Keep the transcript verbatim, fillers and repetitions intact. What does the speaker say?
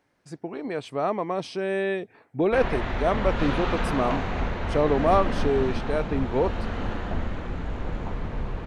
סיפורים היא השוואה ממש בולטת, גם בתיבות עצמם. אפשר לומר ששתי התיבות